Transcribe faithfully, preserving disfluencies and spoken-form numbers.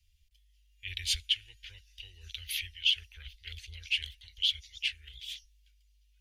It is a turboprop-powered amphibious aircraft built largely of composite materials.